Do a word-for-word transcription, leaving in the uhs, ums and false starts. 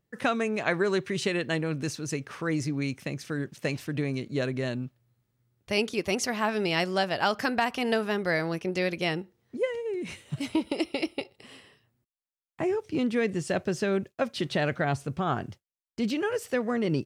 for coming. I really appreciate it. And I know this was a crazy week. Thanks for, thanks for doing it yet again. Thank you. Thanks for having me. I love it. I'll come back in November and we can do it again. Yay. I hope you enjoyed this episode of Chit Chat Across the Pond. Did you notice there weren't any